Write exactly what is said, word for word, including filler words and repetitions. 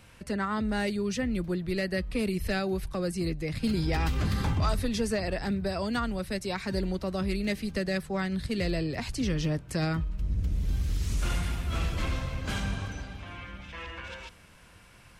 عامة يجنب البلاد كارثة وفق وزير الداخلية. وفي الجزائر أنباء عن وفاة أحد المتظاهرين في تدافع خلال الاحتجاجات.